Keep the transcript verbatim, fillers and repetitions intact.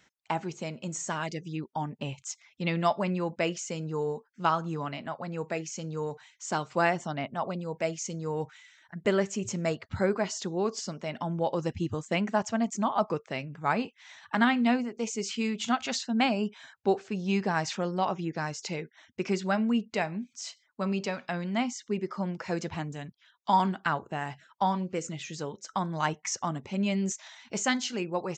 everything inside of you on it, you know, not when you're basing your value on it, not when you're basing your self-worth on it, not when you're basing your ability to make progress towards something on what other people think. That's when it's not a good thing, right? And I know that this is huge, not just for me, but for you guys, for a lot of you guys too, because when we don't, when we don't own this, we become codependent on out there, on business results, on likes, on opinions. Essentially, what we're